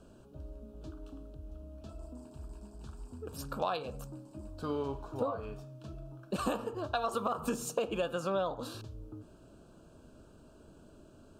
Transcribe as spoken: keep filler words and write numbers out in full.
It's quiet. Too quiet. I was about to say that as well.